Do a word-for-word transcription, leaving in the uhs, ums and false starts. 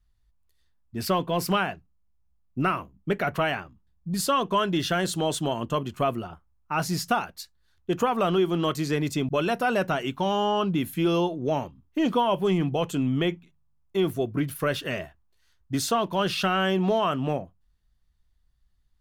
The sun come smile. Now, make I try am. The sun come dey shine small small on top the traveler. As e start, the traveler no even notice anything, but later later e come dey feel warm. He come open him button make him for breathe fresh air. The sun come shine more and more.